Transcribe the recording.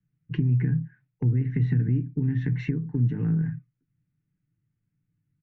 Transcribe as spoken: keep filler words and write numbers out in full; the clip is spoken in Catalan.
química o bé fer servir una secció congelada.